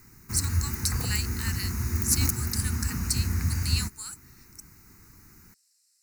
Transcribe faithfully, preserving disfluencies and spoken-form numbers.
संगम थुनलाइ आरो जैग' धोरोमखान्थि मोननैयावबो